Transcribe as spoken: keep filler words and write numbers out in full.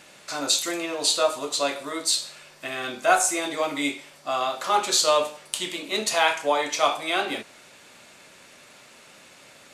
kind of stringy little stuff, looks like roots, and that's the end you want to be uh, conscious of keeping intact while you're chopping the onion.